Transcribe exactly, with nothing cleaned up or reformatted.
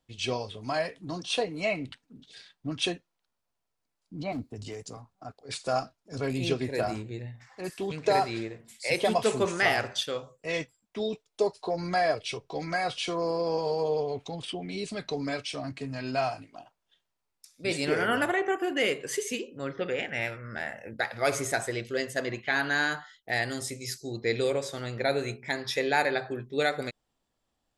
religioso, ma è- non c'è niente, non c'è niente dietro a questa religiosità. Incredibile, È tutta, incredibile. si È chiama tutto fuffa, commercio. è tutto commercio, commercio, consumismo e commercio anche nell'anima. Mi Vedi, non, non spiego? l'avrei proprio detto. Sì, sì, molto bene. Mm, eh, beh, poi si sa, se l'influenza americana eh, non si discute, loro sono in grado di cancellare la cultura come